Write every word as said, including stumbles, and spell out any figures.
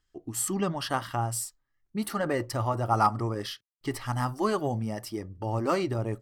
و اصول مشخص میتونه به اتحاد قلمروش که تنوع قومیتی بالایی داره